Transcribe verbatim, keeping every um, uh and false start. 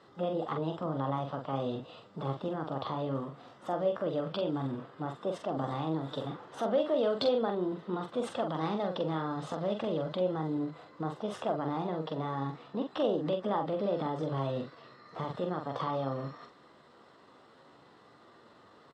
यदि अनेकौंलाई फकाए धरतीमा पठायो सबैको एउटै मन मस्तिष्क बनाएनौ किन सबैको एउटै मन मस्तिष्क बनाएनौ किन सबैको एउटै मन मस्तिष्क बनाएनौ किन निकै बेग्ला बेग्लै दाजुभाइ धरतीमा पठायौ